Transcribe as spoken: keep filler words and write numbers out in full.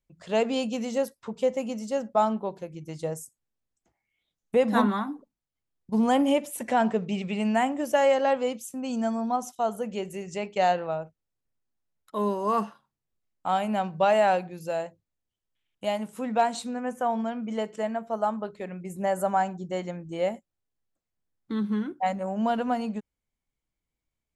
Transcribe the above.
Krabi'ye gideceğiz, Phuket'e gideceğiz, Bangkok'a gideceğiz. Ve bu Tamam. bunların hepsi kanka birbirinden güzel yerler ve hepsinde inanılmaz fazla gezilecek yer var. Oo. Aynen bayağı güzel. Yani full ben şimdi mesela onların biletlerine falan bakıyorum biz ne zaman gidelim diye. Hı hı. Yani umarım hani